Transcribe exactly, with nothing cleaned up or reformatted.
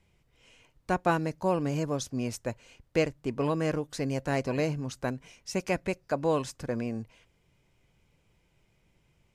Tapaamme kolme hevosmiestä, Pertti Blomeruksen ja Taito Lehmustan sekä Pekka Bohlströmin.